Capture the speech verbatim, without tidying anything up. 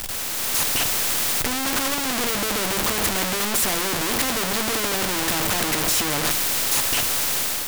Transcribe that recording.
Bedo gi koth maduong' Saidi ka jojibu laro nyaka apar gachiel.